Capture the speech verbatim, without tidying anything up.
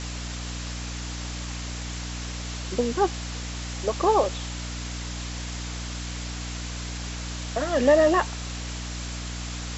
بالضبط، نقاش. آه، لا، لا، لأ.